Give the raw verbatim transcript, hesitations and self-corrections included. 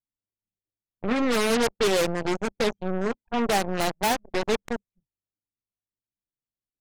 L'Union européenne et les États-Unis condamnent la vague de répression.